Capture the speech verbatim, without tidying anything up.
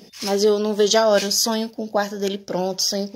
Mas eu não vejo a hora. Eu sonho com o quarto dele pronto, sonho